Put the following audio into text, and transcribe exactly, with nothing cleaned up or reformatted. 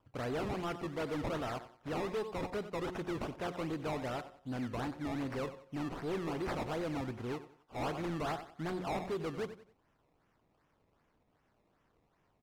ಪ್ರಯಾಣ ಮಾಡ್ತಿದ್ದಾಗ ಒಂದ್ಸಲ ಯಾವುದೋ ಕಷ್ಟದ ಪರಿಸ್ಥಿತಿ ಸಿಕ್ಕಾಕೊಂಡಿದ್ದಾಗ ನನ್ನ ಬ್ಯಾಂಕ್ ಮ್ಯಾನೇಜರ್ ನಂಗೆ ಫೋನ್ ಮಾಡಿ ಸಹಾಯ ಮಾಡಿದ್ರು. ಆಗ್ಲಿಂದ ನಂಗೆ ಆಫ್ ದ